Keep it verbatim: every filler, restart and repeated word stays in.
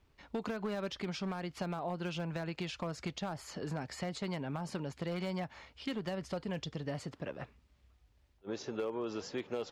U Kragujevačkim Šumaricama održan veliki školski čas, znak sećanja na masovna streljanja hiljadu devetsto četrdeset prve. Mislim da je obaveza svih nas